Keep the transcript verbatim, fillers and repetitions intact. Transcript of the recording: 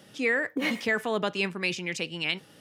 Here, be careful about the information you're taking in.